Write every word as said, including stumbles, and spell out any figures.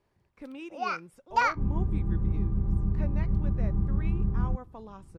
comedians, yeah. or movie reviews. Connect with that three-hour philosophy.